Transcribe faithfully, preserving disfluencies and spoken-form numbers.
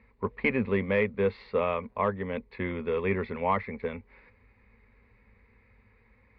repeatedly made this um, argument to the leaders in Washington.